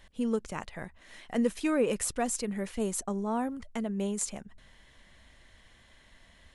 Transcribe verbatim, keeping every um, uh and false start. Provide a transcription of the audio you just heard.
He looked at her, and the fury expressed in her face alarmed and amazed him.